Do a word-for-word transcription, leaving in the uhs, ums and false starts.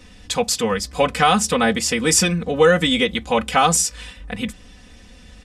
Top Stories podcast on A B C Listen or wherever you get your podcasts, and hit